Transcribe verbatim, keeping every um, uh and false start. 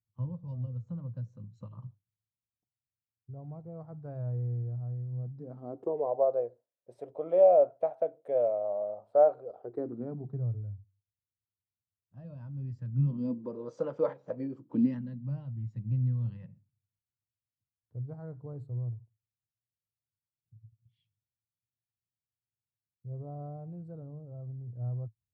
هروح والله، بس انا بكسل بصراحة. لو معاك اي حد هي- هيودي هتروحوا مع بعض ايوه. بس الكلية بتاعتك آه، فيها غ- حكاية غياب وكده ولا ايه؟ ايوه يا عم بيسجلوا غياب برضه، بس انا في واحد حبيبي في الكلية هناك بقى بيسجلني هو غياب. طب دي حاجة كويسة برضه. يبقى ننزل أنا وأنت- هبقى